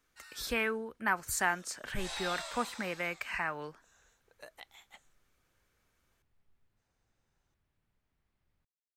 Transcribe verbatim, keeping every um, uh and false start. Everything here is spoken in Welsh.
Lliw nawddsant, rheibiwr Pwllmeurig, Hewl.